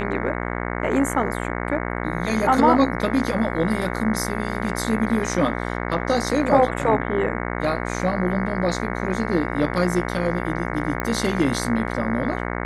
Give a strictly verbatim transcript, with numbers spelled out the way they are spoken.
gibi. Ya insanız çünkü. Ya yakalamak ama, tabii ki ama ona yakın bir seviyeye getirebiliyor şu an. Hatta şey var. Çok çok iyi. Ya şu an bulunduğum başka bir projede yapay zeka ile birlikte şey geliştirmeyi planlıyorlar.